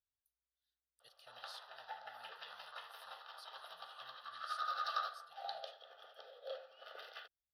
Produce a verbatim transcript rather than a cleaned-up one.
It can describe a wide variety of things with an inherently stochastic nature.